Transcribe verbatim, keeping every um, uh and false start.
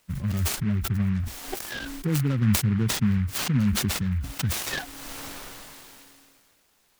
oraz lajkowania. Pozdrawiam serdecznie, trzymajcie się, cześć.